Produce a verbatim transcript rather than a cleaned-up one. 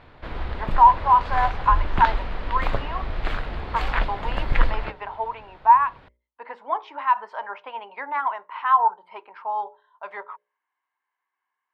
Your thought process, I'm excited to free you from some beliefs that maybe have been holding you back. Because once you have this understanding, you're now empowered to take control of your career.